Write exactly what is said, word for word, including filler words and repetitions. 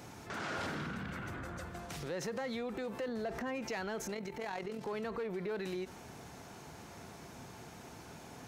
वैसे तो यूट्यूब ते लखां ही चैनल्स ने जिथे आए दिन कोई ना कोई वीडियो रिलीज